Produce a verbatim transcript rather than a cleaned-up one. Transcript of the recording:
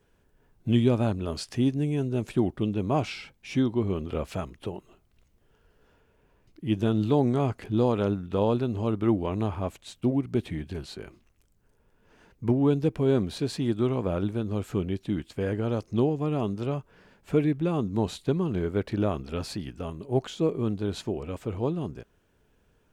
Nya Värmlandstidningen den fjortonde mars tjugohundrafemton. I den långa Klarälvdalen har broarna haft stor betydelse. Boende på ömse sidor av älven har funnit utvägar att nå varandra, för ibland måste man över till andra sidan, också under svåra förhållanden.